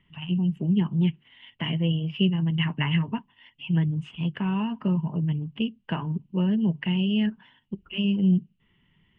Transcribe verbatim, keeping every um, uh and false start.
phải không phủ nhận nha. Tại vì khi mà mình học đại học á, thì mình sẽ có cơ hội mình tiếp cận với một cái một cái